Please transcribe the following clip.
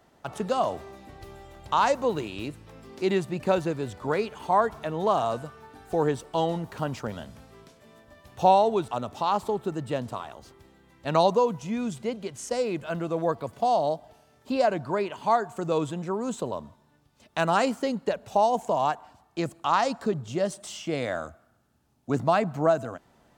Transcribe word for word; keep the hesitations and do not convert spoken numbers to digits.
to go. I believe it is because of his great heart and love for his own countrymen. Paul was an apostle to the Gentiles, and although Jews did get saved under the work of Paul, he had a great heart for those in Jerusalem. And I think that Paul thought, if I could just share with my brethren